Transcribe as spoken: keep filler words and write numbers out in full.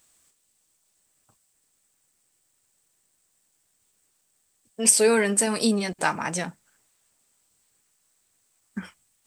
所有人在用意念打麻将。